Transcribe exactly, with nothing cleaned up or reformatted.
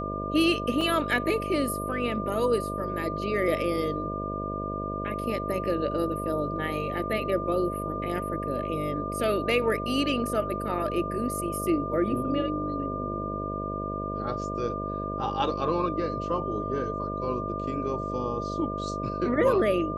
He he um I think his friend Bo is from Nigeria, and I can't think of the other fellow's name. I think they're both from Africa, and so they were eating something called egusi soup. Are you familiar with it? That's the. I, I don't, I don't want to get in trouble, yeah, if I call it the king of uh, soups. Really?